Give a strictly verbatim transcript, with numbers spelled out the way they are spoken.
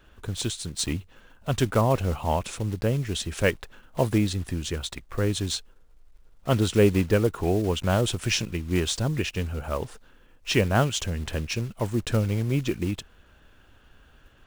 consistency, and to guard her heart from the dangerous effect of these enthusiastic praises. And as Lady Delacour was now sufficiently re-established in her health, she announced her intention of returning immediately to